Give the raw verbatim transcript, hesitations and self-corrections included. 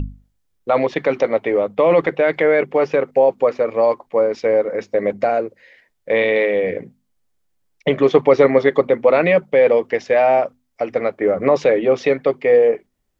La música alternativa, todo lo que tenga que ver, puede ser pop, puede ser rock, puede ser este metal, eh, incluso puede ser música contemporánea, pero que sea alternativa. No sé, yo siento que